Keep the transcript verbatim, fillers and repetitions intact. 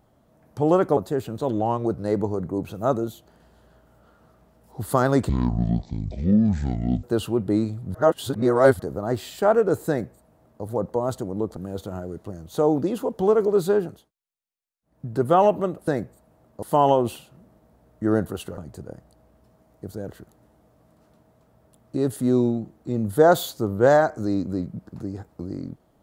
Politicians, along with neighborhood groups and others, who finally came to the conclusion that this would be effective. And I shudder to think of what Boston would look for master highway plan. So these were political decisions. Development, think, follows your infrastructure today, if that's true. If you invest the, va the, the, the, the